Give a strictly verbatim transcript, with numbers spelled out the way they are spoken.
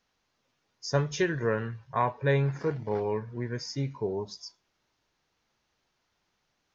Some children are playing football with a seacoast.